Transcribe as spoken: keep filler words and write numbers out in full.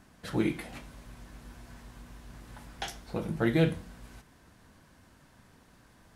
next week. It's looking pretty good.